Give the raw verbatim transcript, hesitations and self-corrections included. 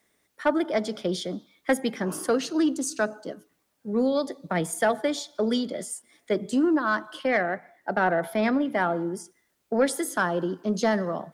Public education has become socially destructive, ruled by selfish elitists that do not care about our family values or society in general.